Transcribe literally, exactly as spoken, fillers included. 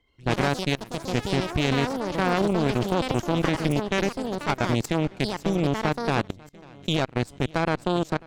La gracia de ser fieles cada uno de nosotros, hombres y mujeres, a la misión que tú nos has dado y a respetar a todos aquellos